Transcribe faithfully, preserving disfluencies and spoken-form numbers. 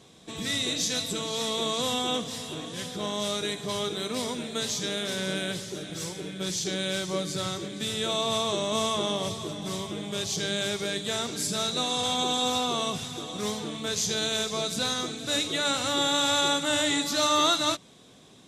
پیش تو یه کاری کن روم بشه، روم بشه بازم بیا، روم بشه بگم سلام، روم بشه بازم بگم ای جانا.